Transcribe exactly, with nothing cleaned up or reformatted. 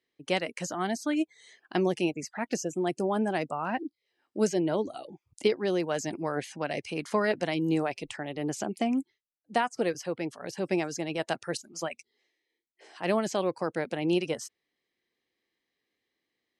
I get it. Because honestly, I'm looking at these practices and like the one that I bought was a no-low. It really wasn't worth what I paid for it, but I knew I could turn it into something. That's what I was hoping for. I was hoping I was going to get that person that was like, I don't want to sell to a corporate, but I need to get